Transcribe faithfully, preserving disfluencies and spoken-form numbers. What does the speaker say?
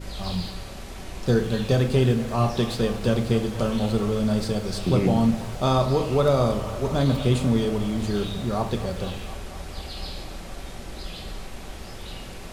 Um, they're, they're dedicated optics. They have dedicated thermals that are really nice. They have this flip on. Mm-hmm. uh, what what uh what magnification were you able to use your your optic at though?